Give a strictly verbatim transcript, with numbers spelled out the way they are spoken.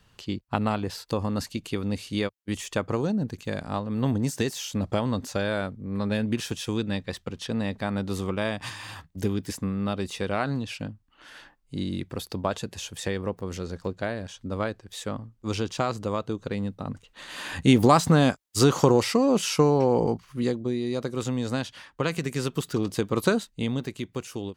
такий аналіз того, наскільки в них є відчуття провини таке, але ну, мені здається, що, напевно, це найбільш очевидна якась причина, яка не дозволяє дивитись на речі реальніше і просто бачити, що вся Європа вже закликає, що давайте, все, вже час давати Україні танки. І, власне, з хорошого, що, якби, я так розумію, знаєш, поляки таки запустили цей процес, і ми таки почули.